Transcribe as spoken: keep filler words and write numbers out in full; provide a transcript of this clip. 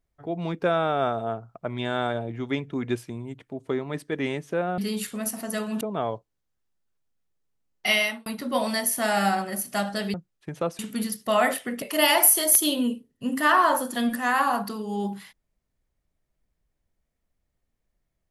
Marcou muito a, a minha juventude, assim, e, tipo, foi uma experiência A gente começa a fazer algum. sensacional. É muito bom nessa, nessa etapa da vida. Sensacional. Tipo de esporte, porque cresce assim, em casa, trancado.